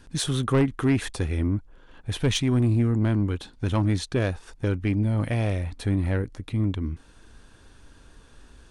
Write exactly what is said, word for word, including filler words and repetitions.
This was a great grief to him, especially when he remembered that on his death there would be no heir to inherit the kingdom.